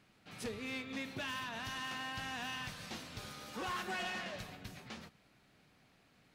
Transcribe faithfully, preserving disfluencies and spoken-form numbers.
Take me back. I'm ready.